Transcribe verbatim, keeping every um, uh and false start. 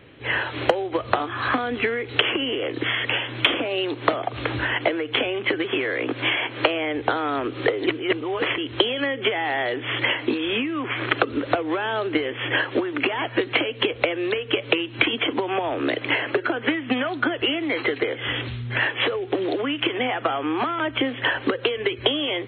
over a hundred kids came up, and they came to the hearing. And um, what's the energized youth around this? We've got to take it and make it a teachable moment, because there's no good ending to this. So we can have our marches, but in the end,